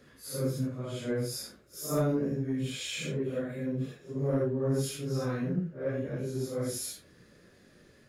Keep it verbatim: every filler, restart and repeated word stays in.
So it's an apologize. Sun and moon shall be darkened. The Lord roars from Zion, right? He utters his voice